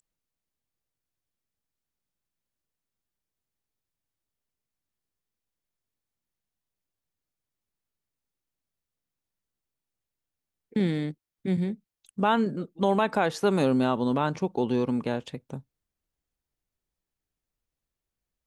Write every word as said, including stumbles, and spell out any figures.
Hmm. Hı hı. Ben normal karşılamıyorum ya bunu. Ben çok oluyorum gerçekten.